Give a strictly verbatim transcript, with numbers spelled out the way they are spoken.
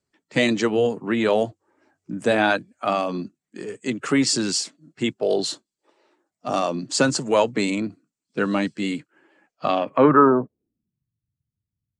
tangible, real, that um, increases people's um, sense of well-being. There might be uh, odor